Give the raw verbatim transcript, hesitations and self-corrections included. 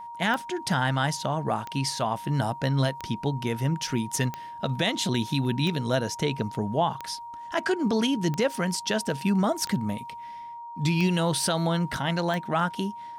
After time, I saw Rocky soften up and let people give him treats, and eventually he would even let us take him for walks. I couldn't believe the difference just a few months could make. Do you know someone kind of like Rocky?